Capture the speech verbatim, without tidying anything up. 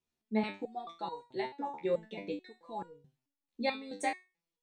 แม่ผู้มอบกอดและปลอบโยนแก่เด็กทุกคนยามิลแจ็ค